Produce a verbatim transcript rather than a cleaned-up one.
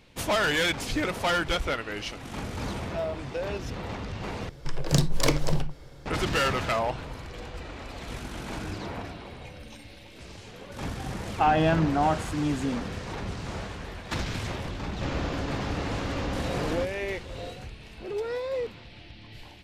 Fire, you had, you had a fire death animation. Um, there's... There's a Baron of Hell. I am not sneezing.